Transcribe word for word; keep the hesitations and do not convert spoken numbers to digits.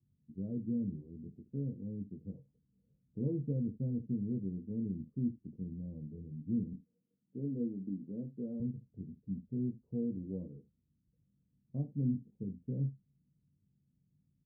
dry January, but the current rains have helped. Flows down the San Joaquin River are going to increase between now and then in June. Then they will be ramped down to conserve cold water. Hoffman suggests